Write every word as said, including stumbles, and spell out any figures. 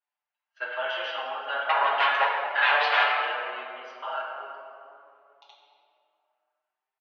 سفارش شما ظرف پنج دقیقه روی میز خواهد بود.